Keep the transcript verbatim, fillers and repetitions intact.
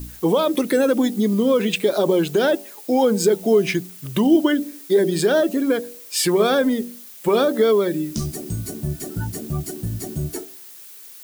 Вам только надо будет немножечко обождать, он закончит дубль и обязательно с вами поговорит.